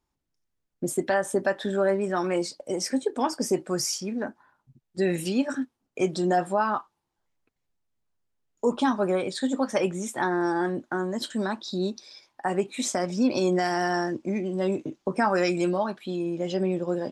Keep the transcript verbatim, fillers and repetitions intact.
Mais c'est pas, c'est pas toujours évident. Mais est-ce que tu penses que c'est possible de vivre et de n'avoir aucun regret? Est-ce que tu crois que ça existe un, un être humain qui a vécu sa vie et n'a eu, n'a eu aucun regret? Il est mort et puis il n'a jamais eu de regret.